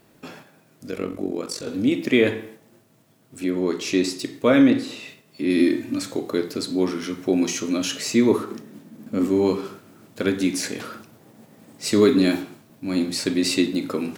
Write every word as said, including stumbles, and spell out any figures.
дорогого отца Дмитрия, в его честь и память, и, насколько это с Божьей же помощью в наших силах, в его традициях. Сегодня моим собеседником